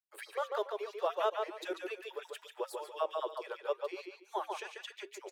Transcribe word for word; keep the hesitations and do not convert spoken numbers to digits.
વીમા કંપનીઓ દ્વારા બિનજરૂરી કવચ વસૂલવામાં આવતી રકમથી હું આશ્ચર્યચકિત છું.